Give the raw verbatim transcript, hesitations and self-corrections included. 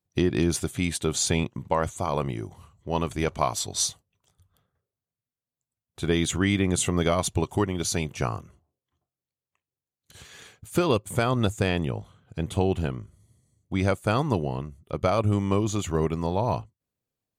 It is the feast of Saint Bartholomew, one of the apostles. Today's reading is from the Gospel according to Saint John. Philip found Nathanael and told him, "We have found the one about whom Moses wrote in the law,